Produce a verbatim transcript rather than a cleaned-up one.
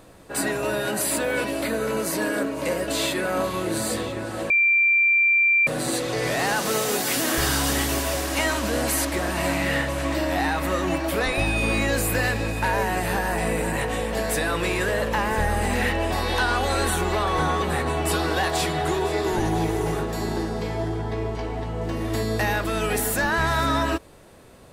Circles and it shows. Have a cloud in the sky. Have a place that I hide. Tell me that I I was wrong to let you go. Every sound